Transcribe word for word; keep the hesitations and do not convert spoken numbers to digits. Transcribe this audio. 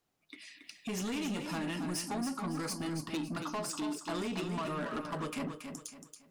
His leading opponent was former Congressman Pete McCloskey, a leading moderate Republican.